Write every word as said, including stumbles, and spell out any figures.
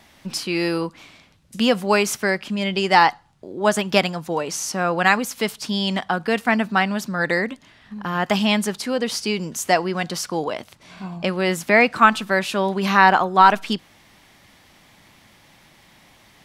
to be a voice for a community that wasn't getting a voice. So when I was fifteen, a good friend of mine was murdered uh, at the hands of two other students that we went to school with. Oh. It was very controversial. We had a lot of people